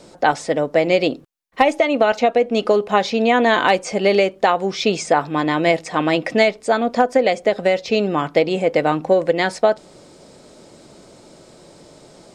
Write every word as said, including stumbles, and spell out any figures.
տասը րոպեներին։ Հայաստանի վարչապետ Նիկոլ Փաշինյանը այցելել է Տավուշի սահմանամերձ համայնքներ, ծանոթացել այստեղ վերջին մարտերի հետևանքով վնասված